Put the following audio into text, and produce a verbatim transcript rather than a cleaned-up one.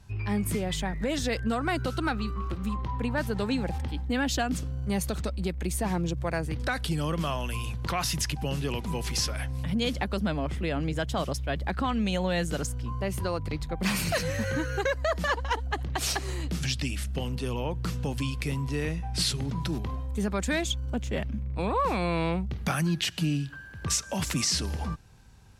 Anciaša. Vieš, že normálne toto ma vy, vy, privádza do vývrtky. Nemáš šancu. Mňa z tohto ide, prisahám, že poraziť. Taký normálny, klasický pondelok v office. Hneď ako sme vošli, on mi začal rozprávať, ako on miluje zrsky. Daj si dole tričko, prosím. Vždy v pondelok po víkende sú tu. Ty sa počuješ? Počujem. Uh. Paničky z ofisu.